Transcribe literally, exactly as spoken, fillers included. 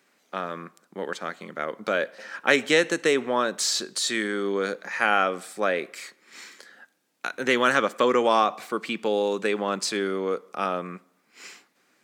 um, what we're talking about. But I get that they want to have, like, they want to have a photo op for people. They want to, um,